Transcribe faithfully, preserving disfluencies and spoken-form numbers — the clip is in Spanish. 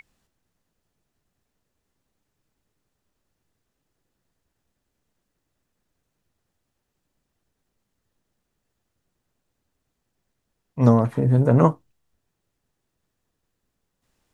No, definitivamente no.